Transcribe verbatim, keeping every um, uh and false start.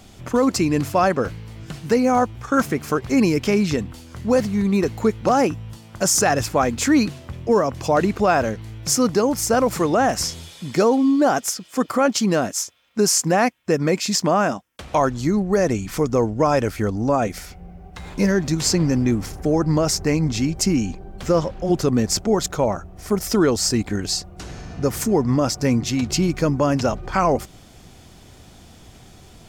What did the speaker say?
protein and fiber. They are perfect for any occasion, whether you need a quick bite, a satisfying treat, or a party platter. So don't settle for less. Go nuts for Crunchy Nuts, the snack that makes you smile. Are you ready for the ride of your life? Introducing the new Ford Mustang G T, the ultimate sports car for thrill seekers. The Ford Mustang G T combines a powerful